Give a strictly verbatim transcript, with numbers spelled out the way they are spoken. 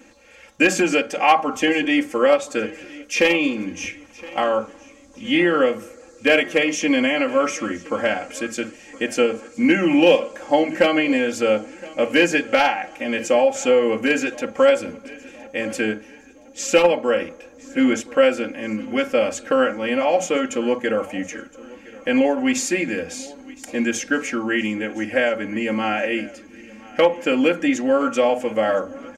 This is an opportunity for us to change our year of dedication and anniversary, perhaps. It's a it's a new look. Homecoming is a, a visit back, and it's also a visit to present, and to celebrate who is present and with us currently, and also to look at our future. And Lord, we see this in this scripture reading that we have in Nehemiah eight. Help to lift these words off of our